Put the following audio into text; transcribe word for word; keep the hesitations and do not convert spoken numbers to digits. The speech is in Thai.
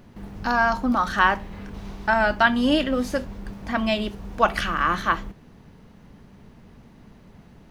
เอ่อคุณหมอคะเอ่อตอนนี้รู้สึกทำไงดีปวดขาค่ะ